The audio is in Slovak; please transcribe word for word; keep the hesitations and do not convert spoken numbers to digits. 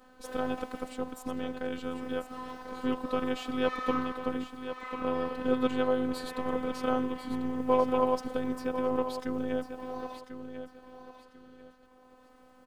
strane taká tá všeobecná mienka je, že ľudia chvíľku to riešili a potom niektorí to nedodržiavajú, iní si z toho robia srandu. Bola, bola vlastne tá iniciatíva Európskej únie